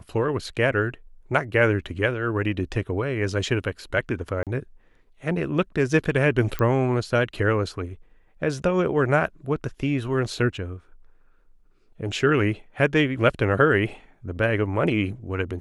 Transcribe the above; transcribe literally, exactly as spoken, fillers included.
floor was scattered, not gathered together, ready to take away as I should have expected to find it, and it looked as if it had been thrown aside carelessly, as though it were not what the thieves were in search of. And surely, had they left in a hurry, the bag of money would have been